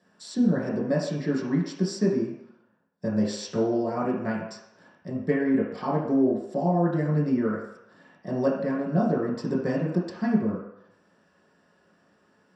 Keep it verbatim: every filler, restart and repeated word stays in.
Sooner had the messengers reached the city than they stole out at night and buried a pot of gold far down in the earth and let down another into the bed of the Tiber.